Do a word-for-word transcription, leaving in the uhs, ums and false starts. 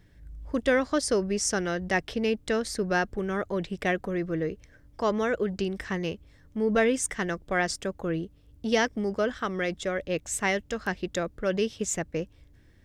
সোতৰ শ চৌবিছ চনত দাক্ষিণাত্য সুবা পুনৰ অধিকাৰ কৰিবলৈ কমৰ উদ্দিন খানে মুবাৰিজ খানক পৰাস্ত কৰি ইয়াক মোগল সাম্ৰাজ্যৰ এক স্বায়ত্তশাসিত প্ৰদেশ হিচাপে